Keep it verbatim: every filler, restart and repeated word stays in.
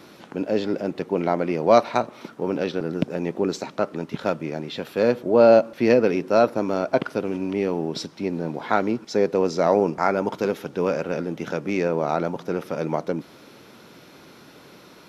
من أجل أن تكون العملية واضحة ومن أجل أن يكون الاستحقاق الانتخابي يعني شفاف. وفي هذا الإطار ثم أكثر من مئة وستين محامي سيتوزعون على مختلف الدوائر الانتخابية وعلى مختلف المعتمد.